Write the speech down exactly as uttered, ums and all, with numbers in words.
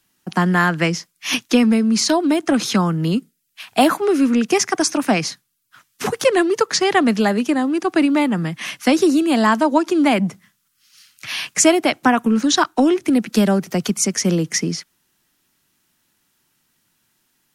τανάδες και με μισό μέτρο χιόνι έχουμε βιβλικές καταστροφές. Πού και να μην το ξέραμε δηλαδή και να μην το περιμέναμε. Θα είχε γίνει η Ελλάδα Walking Dead. Ξέρετε, παρακολουθούσα όλη την επικαιρότητα και τις εξελίξεις